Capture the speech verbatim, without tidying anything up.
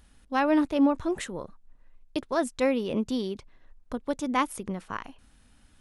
Why were not they more punctual? It was dirty indeed, but what did that signify?